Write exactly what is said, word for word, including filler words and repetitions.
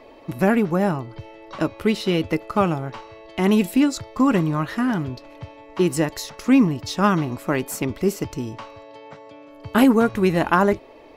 Very well. Appreciate the color, and it feels good in your hand. It's extremely charming for its simplicity. I worked with the Alex